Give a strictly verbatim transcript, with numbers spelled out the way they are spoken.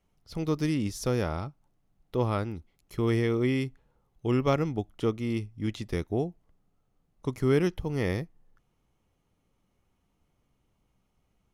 성도들이 있어야 또한 교회의 올바른 목적이 유지되고 그 교회를 통해